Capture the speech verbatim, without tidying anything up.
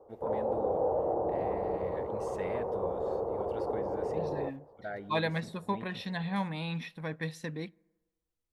comendo é, insetos e outras coisas assim. Pois é. Pra ir Olha, mas se tu for pra China realmente, tu vai perceber